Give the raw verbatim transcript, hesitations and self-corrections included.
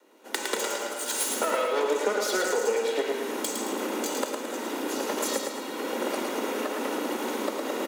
Alright, well, we cut a circle, basically.